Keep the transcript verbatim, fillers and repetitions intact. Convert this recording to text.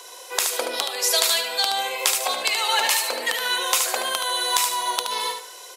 Hỏi rằng anh ơi, có yêu em nữa không?